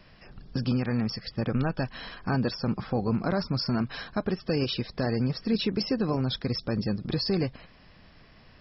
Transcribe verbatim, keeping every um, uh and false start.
с генеральным секретарем НАТО Андерсом Фогом Расмуссеном о предстоящей в Таллине встрече беседовал наш корреспондент в Брюсселе